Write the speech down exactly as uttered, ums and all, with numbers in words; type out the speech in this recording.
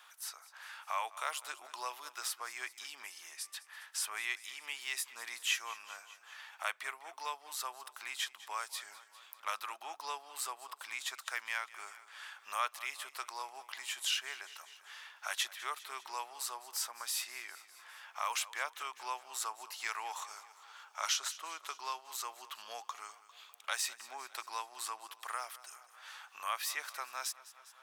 А у каждой у главы да свое имя есть, свое имя есть нареченное. А первую главу зовут кличет Батю, а другую главу зовут кличет Комягою, ну а третью-то главу кличут Шелетом, а четвертую главу зовут Самосею, а уж пятую главу зовут Ерохою, а шестую-то главу зовут Мокрою, а седьмую-то главу зовут Правдою. Ну а всех-то нас